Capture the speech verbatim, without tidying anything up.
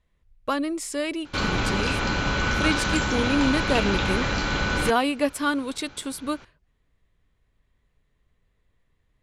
پنٕنۍ سٲری کھٮ۪نہٕ چیز فرٛج کہ کوٗلنگ نہٕ کرنہٕ کِنۍ ضایع گژھان وٕچھتھ چھس بہ